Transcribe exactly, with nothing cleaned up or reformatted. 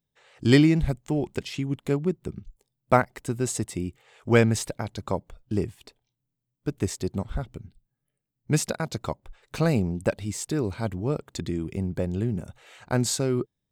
Lillian had thought that she would go with them, back to the city where Mister Attercop lived. But this did not happen. Mister Attercop claimed that he still had work to do in Ben Luna, and so